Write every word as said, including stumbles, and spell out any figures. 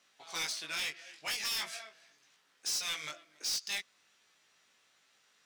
class today. We have some stick